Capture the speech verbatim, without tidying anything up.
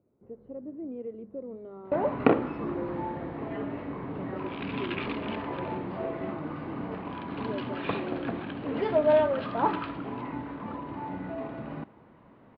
Mi piacerebbe venire lì per una... Io dove la metto?